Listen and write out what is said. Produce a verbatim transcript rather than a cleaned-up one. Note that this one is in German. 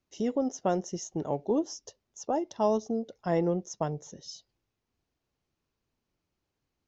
vierundzwanzigsten August zweitausendeinundzwanzig.